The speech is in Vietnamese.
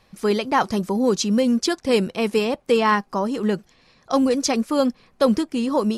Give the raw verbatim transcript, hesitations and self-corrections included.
với lãnh đạo thành phố Hồ Chí Minh trước thềm e vê ép tê a có hiệu lực. Ông Nguyễn Chánh Phương, Tổng thư ký Hội Mỹ